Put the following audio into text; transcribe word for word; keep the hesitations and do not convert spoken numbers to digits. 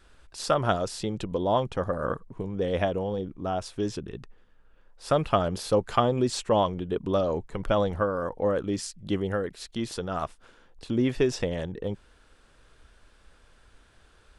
somehow seemed to belong to her whom they had only last visited. Sometimes so kindly strong did it blow, compelling her, or at least giving her excuse enough, to leave his hand and